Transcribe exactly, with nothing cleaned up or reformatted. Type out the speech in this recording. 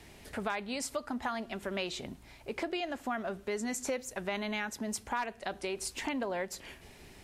Provide useful, compelling information. It could be in the form of business tips, event announcements, product updates, trend alerts,